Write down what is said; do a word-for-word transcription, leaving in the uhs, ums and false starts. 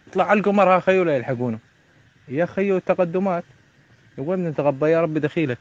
طلع القمر ها خيو لا يلحقونه. يا خيو التقدمات، وين نتغبى؟ يا رب دخيلك.